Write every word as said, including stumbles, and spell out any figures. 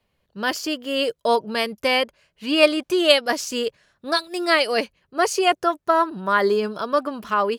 ꯃꯁꯤꯒꯤ augmented reality app ꯑꯁꯤ ꯉꯛꯅꯤꯡꯉꯥꯏ ꯑꯣꯏ꯫ ꯃꯁꯤ ꯑꯇꯣꯞꯄ ꯃꯥꯂꯦꯝ ꯑꯃꯒꯨꯝ ꯐꯥꯎꯏ꯫